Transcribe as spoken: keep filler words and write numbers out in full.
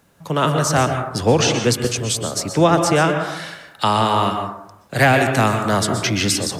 Ako náhle sa zhorší bezpečnostná situácia a realita nás učí, že sa zhorší,